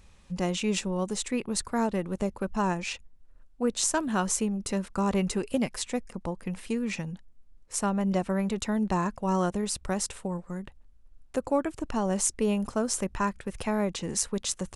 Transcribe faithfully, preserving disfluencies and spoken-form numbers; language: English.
and as usual the street was crowded with equipages, which somehow seemed to have got into inextricable confusion, some endeavoring to turn back while others pressed forward, the court of the palace being closely packed with carriages which the